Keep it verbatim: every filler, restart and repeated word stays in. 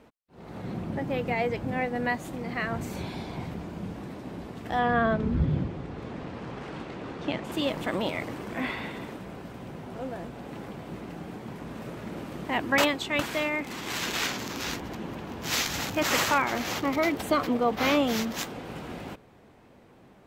Okay guys, ignore the mess in the house. Um, can't see it from here. Hold on. That branch right there hit the car. I heard something go bang.